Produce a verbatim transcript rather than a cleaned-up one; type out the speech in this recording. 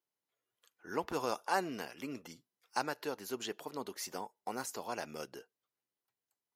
L'empereur Han Lingdi, amateur des objets provenant d'Occident, en instaura la mode.